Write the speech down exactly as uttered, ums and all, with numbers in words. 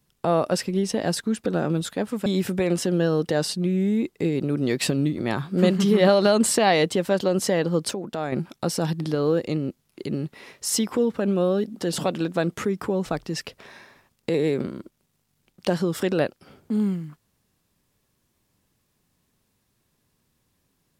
og Oscar Gita er skuespiller og manuskriptforfatter i forbindelse med deres nye, øh, nu er den jo ikke så ny mere, men de havde lavet en serie, de har først lavet en serie, der hedder To Døgn, og så har de lavet en, en sequel på en måde, det tror jeg det lidt var en prequel faktisk, øh, der hed Frit Land. Mm.